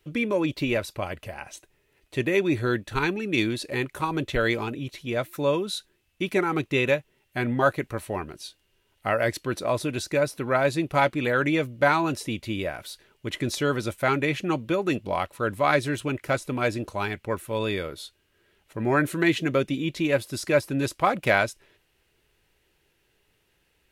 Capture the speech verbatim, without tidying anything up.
B M O E T Fs podcast. Today we heard timely news and commentary on E T F flows, economic data, and market performance. Our experts also discussed the rising popularity of balanced E T Fs, which can serve as a foundational building block for advisors when customizing client portfolios. For more information about the E T Fs discussed in this podcast,